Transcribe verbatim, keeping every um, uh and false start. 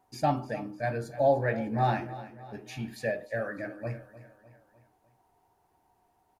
"Something that is already mine," the chief said arrogantly.